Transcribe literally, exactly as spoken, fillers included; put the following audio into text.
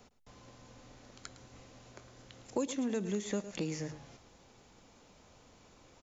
очень люблю сюрпризы.